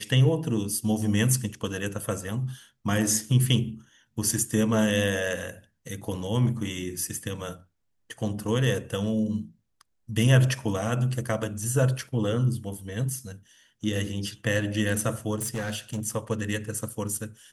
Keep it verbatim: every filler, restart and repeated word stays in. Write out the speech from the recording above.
tem outros movimentos que a gente poderia estar fazendo, mas, enfim, o sistema é econômico e sistema de controle é tão bem articulado que acaba desarticulando os movimentos, né? E a gente perde essa força e acha que a gente só poderia ter essa força